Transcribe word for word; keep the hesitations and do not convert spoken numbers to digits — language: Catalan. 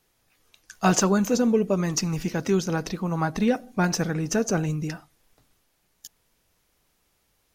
Els següents desenvolupaments significatius de la trigonometria van ser realitzats a l'Índia.